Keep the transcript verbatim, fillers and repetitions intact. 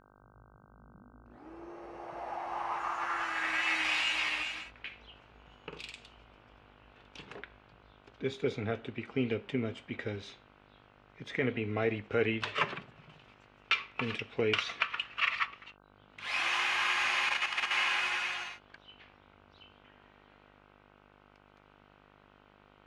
This doesn't have to be cleaned up too much because it's going to be mighty puttied into place.